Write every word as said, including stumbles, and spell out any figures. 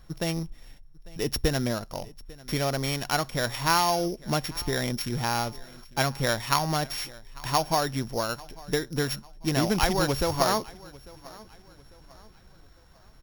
something, it's been a miracle. Do you know what I mean? I don't care how much experience you have. I don't care how much, how hard you've worked. There, there's, you know, I work so hard.